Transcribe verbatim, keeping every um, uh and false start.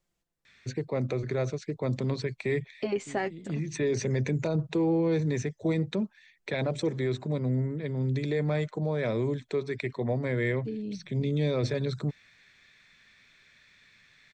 que cuántas grasas, que cuánto no sé qué, y, Exacto. y se, se meten tanto en ese cuento, quedan absorbidos como en un, en un dilema ahí como de adultos, de que cómo me veo, es Sí. que un niño de doce años como